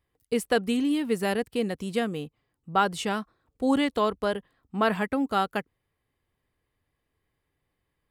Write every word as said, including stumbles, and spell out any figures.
اس تبدیلیِ وزارت کے نتیجہ میں بادشاہ پورے طور پر مرہٹوں کا کٹ